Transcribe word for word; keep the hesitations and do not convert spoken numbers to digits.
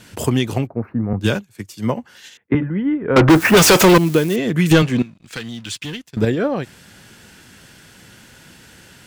premier grand conflit mondial, effectivement. Et lui, euh, depuis un certain nombre d'années, lui vient d'une famille de spirites, d'ailleurs.